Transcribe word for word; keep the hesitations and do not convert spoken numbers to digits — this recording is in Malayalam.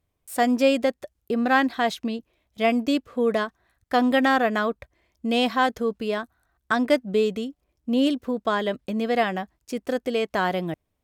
സഞ്ജയ് ദത്ത്, ഇമ്രാൻ ഹാഷ്മി, രൺദീപ് ഹൂഡ, കങ്കണ റണൌട്ട്, നേഹ ധൂപിയ, അംഗദ് ബേദി, നീൽ ഭൂപാലം എന്നിവരാണ് ചിത്രത്തിലെ താരങ്ങൾ.